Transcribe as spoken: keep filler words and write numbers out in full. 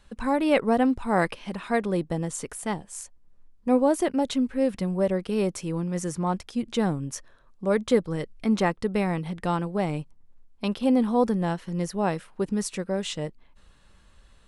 The party at Rudham Park had hardly been a success, nor was it much improved in wit or gaiety when Missus Montacute Jones, Lord Giblet, and Jack De Baron had gone away, and Canon Holdenough and his wife, with Mister Groschut,